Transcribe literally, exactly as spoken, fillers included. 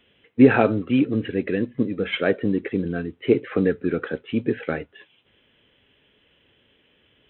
Wir haben die unsere Grenzen überschreitende Kriminalität von der Bürokratie befreit.